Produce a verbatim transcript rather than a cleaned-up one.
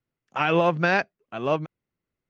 I love Matt. I love Matt.